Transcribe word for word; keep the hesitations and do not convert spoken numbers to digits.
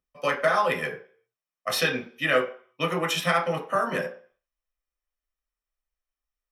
like ballyhoo. I said, you know, look at what just happened with Permit.